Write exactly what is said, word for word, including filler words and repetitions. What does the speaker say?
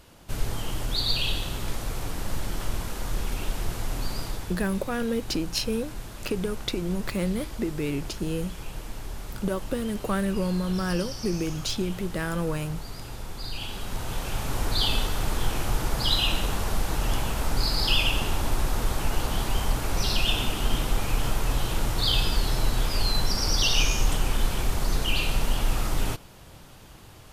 Gang kwan me tic cing ki dog tic mukene bene bedo tye dok bene kwan i rwom ma malo bene bedo tye pi dano weng.